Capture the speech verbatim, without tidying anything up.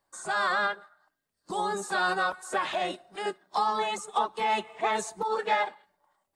Saan, kun sanot sä hei, nyt olis okei, okay, Hesburger.